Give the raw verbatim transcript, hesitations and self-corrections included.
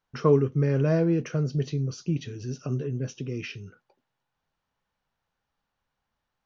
Control of malaria-transmitting mosquitoes is under investigation.